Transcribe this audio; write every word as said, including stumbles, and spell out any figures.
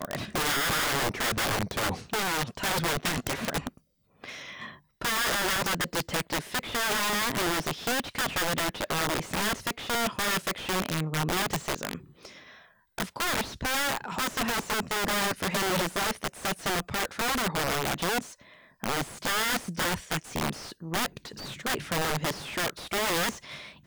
it. Yeah, I really tried that one too. Yeah, times would have been different. Poe was also the detective fiction writer and was a huge contributor to early science fiction, horror fiction, and romanticism. Of course, Poe also has something going for him in his life that sets him apart from other horror legends. A mysterious death that seems ripped straight from one of his short stories